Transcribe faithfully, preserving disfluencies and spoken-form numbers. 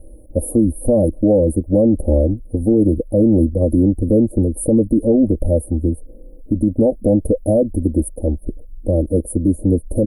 A free fight was, at one time, avoided only by the intervention of some of the older passengers who did not want to add to the discomfort by an exhibition of temper.